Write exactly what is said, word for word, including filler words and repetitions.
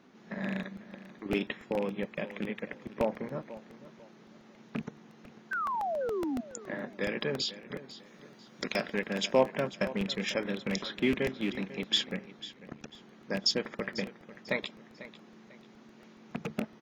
and wait for your calculator to be popping up. And there it is. The calculator has popped up. That means your shell has been executed using ApeSpring. That's it for today. Thank you.